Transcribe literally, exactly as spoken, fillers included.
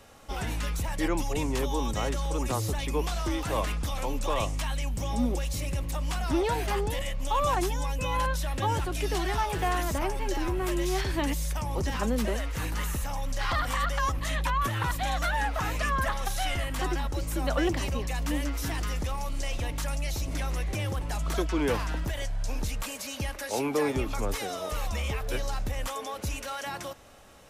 이름 봉예분, 나이 서른다섯, 직업 수의사, 정과. 어머, 김용자님? 어, 안녕하세요. 어, 좋기도 오랜만이다. 나 형생 오랜만이야. 어제 봤는데. 다들 바쁘시는데 얼른 가세요. 그쪽 분이요. 엉덩이 조심하세요. 네?